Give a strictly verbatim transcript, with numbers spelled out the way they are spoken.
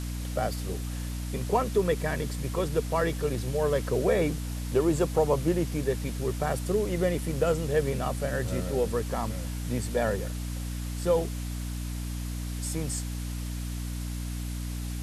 to pass through. In quantum mechanics, because the particle is more like a wave, there is a probability that it will pass through even if it doesn't have enough energy right. to overcome right. this barrier. So, since